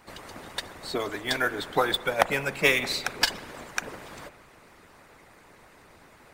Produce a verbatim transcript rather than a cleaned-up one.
So the unit is placed back in the case.